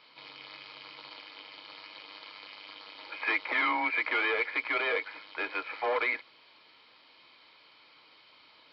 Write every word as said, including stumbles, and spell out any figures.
C Q, Security X, Security X. This is forty.